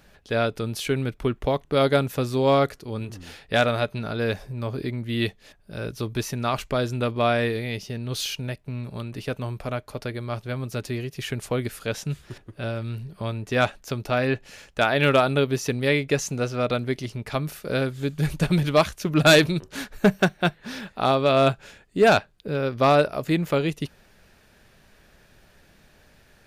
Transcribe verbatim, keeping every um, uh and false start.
Der hat uns schön mit Pulled Pork Burgern versorgt und mhm. ja, dann hatten alle noch irgendwie äh, so ein bisschen Nachspeisen dabei, irgendwelche Nussschnecken und ich hatte noch ein Panna Cotta gemacht. Wir haben uns natürlich richtig schön voll gefressen ähm, und ja, zum Teil der eine oder andere ein bisschen mehr gegessen. Das war dann wirklich ein Kampf, äh, damit wach zu bleiben. Aber ja, äh, war auf jeden Fall richtig